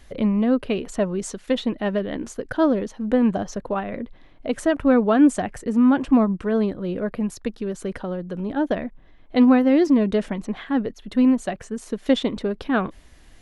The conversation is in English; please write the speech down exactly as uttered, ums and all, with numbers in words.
In no case have we sufficient evidence that colors have been thus acquired, except where one sex is much more brilliantly or conspicuously colored than the other, and where there is no difference in habits between the sexes sufficient to account